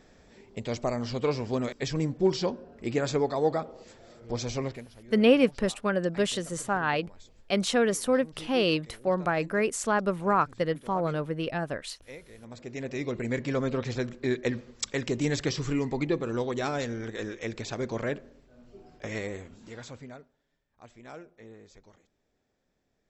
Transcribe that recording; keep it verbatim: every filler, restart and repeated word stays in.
Entonces, para nosotros, pues, bueno, es un impulso y quiera ser boca a boca, pues eso es lo que nos ayuda. The native pushed one of the bushes aside and showed a sort of cave formed by a great slab of rock that had fallen over the others. Nada más que tiene, te digo, el primer kilómetro que es el, el, el que tienes que sufrir un poquito, pero luego ya el, el, el que sabe correr, eh, llegas al final, al final eh, se corre.